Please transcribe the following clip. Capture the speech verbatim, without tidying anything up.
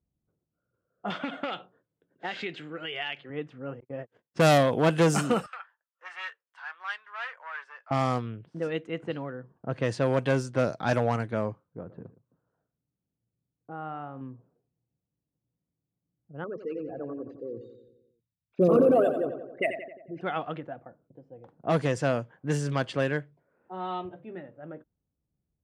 Actually, it's really accurate. It's really good. So, what does... Is it timelined right, or is it... Um. No, it, it's in order. Okay, so what does the I don't want to go go to? Um... When I'm mistaken, I don't want to go to space. So, oh, no, no, no, no. Okay, I'll, I'll get that part. Just a second. Okay, so this is much later? Um, a few minutes. I'm like...